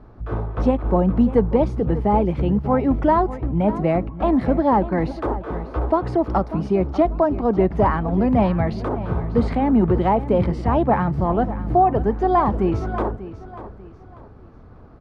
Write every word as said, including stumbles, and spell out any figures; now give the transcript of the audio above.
Checkpoint biedt de beste beveiliging voor uw cloud, netwerk en gebruikers. Paksoft adviseert Checkpoint producten aan ondernemers. Bescherm uw bedrijf tegen cyberaanvallen voordat het te laat is.